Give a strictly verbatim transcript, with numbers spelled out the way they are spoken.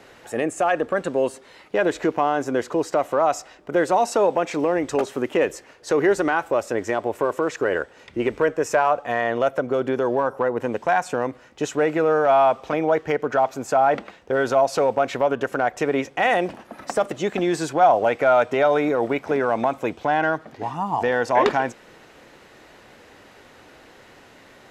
And inside the printables, yeah, there's coupons and there's cool stuff for us, but there's also a bunch of learning tools for the kids. So here's a math lesson example for a first grader. You can print this out and let them go do their work right within the classroom. Just regular uh, plain white paper drops inside. There's also a bunch of other different activities and stuff that you can use as well, like a daily or weekly or a monthly planner. Wow. There's all kinds.